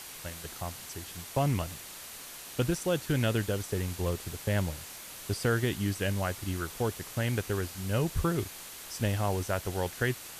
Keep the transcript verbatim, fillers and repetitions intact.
claimed the compensation fund money. But this led to another devastating blow to the families. The surrogate used the N Y P D report to claim that there was no proof Snehal was at the World Trade